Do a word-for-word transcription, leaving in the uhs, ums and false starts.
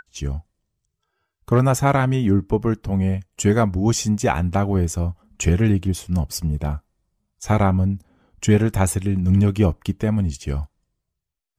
것이지요. 그러나 사람이 율법을 통해 죄가 무엇인지 안다고 해서 죄를 이길 수는 없습니다. 사람은 죄를 다스릴 능력이 없기 때문이지요.